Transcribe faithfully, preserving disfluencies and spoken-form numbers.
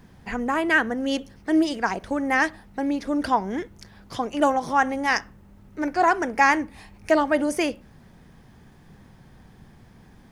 ทำได้นะมันมีมันมีอีกหลายทุนนะมันมีทุนของของอีกโรงละครนึงอะมันก็รับเหมือนกันแกลองไปดูสิ